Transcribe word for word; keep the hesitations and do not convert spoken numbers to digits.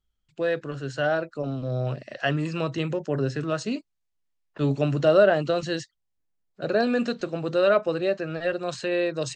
puede procesar como eh, al mismo tiempo, por decirlo así, tu computadora. Entonces, realmente tu computadora podría tener, no sé,